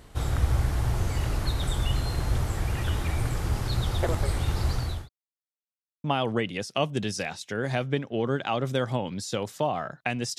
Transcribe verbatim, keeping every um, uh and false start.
Mile radius of the disaster have been ordered out of their homes so far, and the